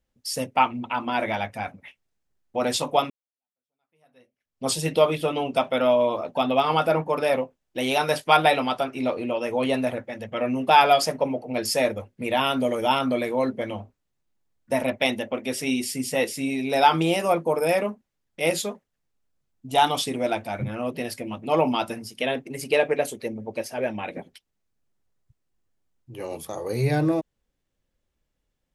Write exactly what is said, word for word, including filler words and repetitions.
sepa amarga la carne. Por eso cuando, fíjate, no sé si tú has visto nunca, pero cuando van a matar un cordero, le llegan de espalda y lo matan y lo, y lo degollan de repente, pero nunca lo hacen como con el cerdo, mirándolo y dándole golpe, no, de repente, porque si, si, se, si le da miedo al cordero, eso ya no sirve la carne, no lo tienes que matar, no lo mates, ni siquiera, ni siquiera pierdas su tiempo porque sabe amarga. Yo no sabía, ¿no?